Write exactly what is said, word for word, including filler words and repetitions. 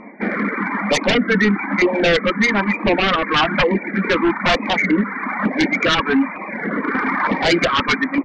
Man konnte den, den äh, Container nicht normal abladen, bei uns ist ja so zwei Taschen, die die Gabeln eingearbeitet sind.